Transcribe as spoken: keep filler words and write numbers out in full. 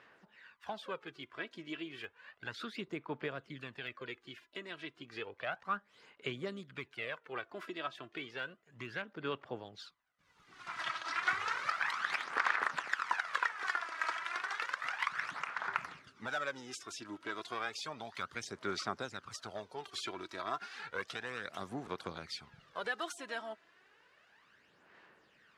François Petitpré, qui dirige la Société coopérative d'intérêt collectif énergétique zéro quatre, et Yannick Becker pour la Confédération paysanne des Alpes de Haute-Provence. Madame la ministre, s'il vous plaît, votre réaction donc après cette synthèse, après cette rencontre sur le terrain, euh, quelle est à vous votre réaction? Alors d'abord, c'est des rencontres.